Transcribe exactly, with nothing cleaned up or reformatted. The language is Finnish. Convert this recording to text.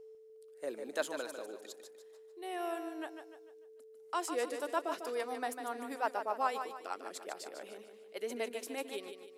Helmi, mitä sun mielestä on uutiset? Ne on asioita, joita tapahtuu, ja mun mielestä ne on hyvä tapa vaikuttaa myöskin asioihin. Et esimerkiksi mekin